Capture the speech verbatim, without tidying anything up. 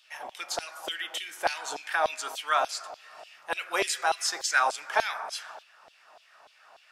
and puts out thirty-two thousand pounds of thrust, and it weighs about six thousand pounds.